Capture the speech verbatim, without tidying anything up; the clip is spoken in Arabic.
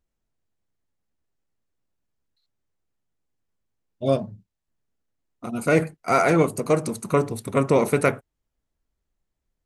اه انا فاكر، آه ايوه افتكرته افتكرته افتكرته وقفتك.